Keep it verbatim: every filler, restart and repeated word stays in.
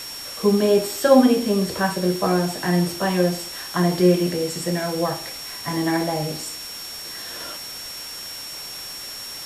who made so many things possible for us and inspire us on a daily basis in our work and in our lives.